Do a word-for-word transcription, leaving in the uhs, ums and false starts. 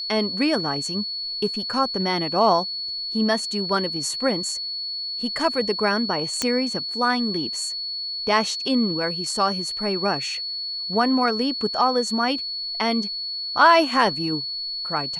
and realizing, if he caught the man at all, he must do one of his sprints, he covered the ground by a series of flying leaps, dashed in where he saw his prey rush, one more leap with all his might, and, "I have you!" cried